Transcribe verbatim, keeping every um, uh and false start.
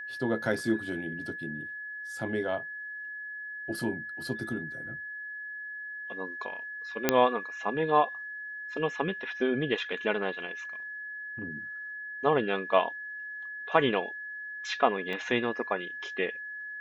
人が海水浴場にいるときにサメが襲う、襲ってくるみたいな。あ、なんか、それが、なんかサメが、そのサメって普通海でしか生きられないじゃないですか。うん。なのになんか、パリの地下の下水のとかに来て、